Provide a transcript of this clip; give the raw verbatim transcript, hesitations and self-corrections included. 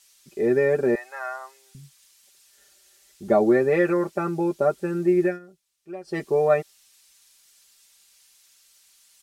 ederrena. Gau eder hortan botatzen dira klaseko hain